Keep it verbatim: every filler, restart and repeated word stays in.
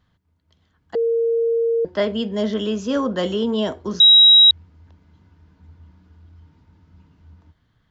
О щитовидной железе удаление узлов.